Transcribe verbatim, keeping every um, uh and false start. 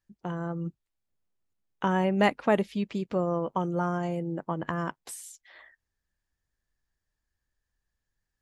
Um, I met quite a few people online, on apps.